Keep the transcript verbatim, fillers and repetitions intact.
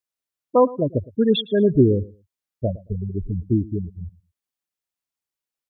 spoke like a British grenadier, said Sir Lewis enthusiasm.